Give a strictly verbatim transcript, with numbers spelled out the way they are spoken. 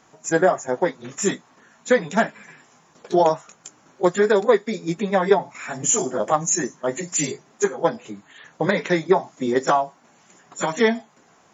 资料才会一致。所以你看，我我觉得未必一定要用函数的方式来去解这个问题，我们也可以用别招。首先，